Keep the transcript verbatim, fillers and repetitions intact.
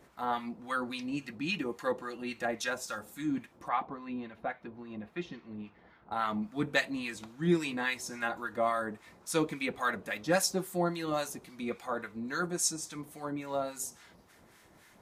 um, where we need to be to appropriately digest our food properly and effectively and efficiently. Um, wood betony is really nice in that regard. So it can be a part of digestive formulas, it can be a part of nervous system formulas.